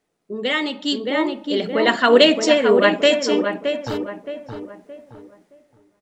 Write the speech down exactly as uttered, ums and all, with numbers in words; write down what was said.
un gran equipo, un gran equipo, la Escuela Jaureche, de Ugarteche,